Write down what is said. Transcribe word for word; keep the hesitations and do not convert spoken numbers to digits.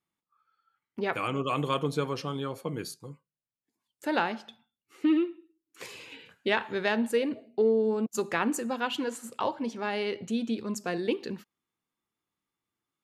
Ja. Der eine oder andere hat uns ja wahrscheinlich auch vermisst, ne? Vielleicht. Ja, wir werden sehen. Und so ganz überraschend ist es auch nicht, weil die, die uns bei LinkedIn